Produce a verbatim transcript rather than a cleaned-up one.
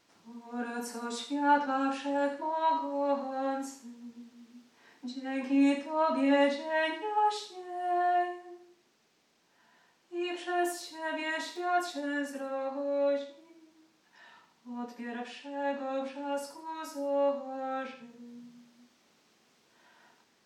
Twórco światła wszechmogący, dzięki Tobie dzień jaśnieje i przez Ciebie świat się zrodził. Od pierwszego brzasku zorzy